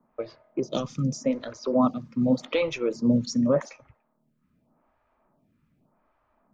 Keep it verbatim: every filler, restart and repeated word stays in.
is often seen as one of the most dangerous moves in wrestling.